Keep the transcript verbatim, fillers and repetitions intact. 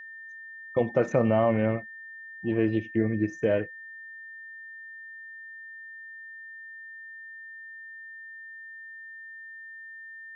computacional mesmo, em vez de filme, de série.